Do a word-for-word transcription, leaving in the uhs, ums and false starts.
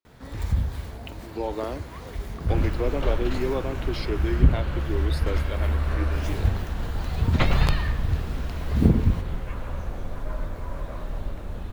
واقعا امیدوارم برای یه بارم که شده یه حرف درست از دهنت بیرون بیاد.